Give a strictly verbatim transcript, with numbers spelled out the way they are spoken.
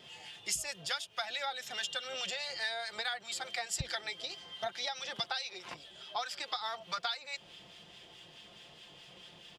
इससे जस्ट पहले वाले सेमेस्टर में मुझे ए, मेरा एडमिशन कैंसिल करने की प्रक्रिया मुझे बताई गई थी और इसके बताई गई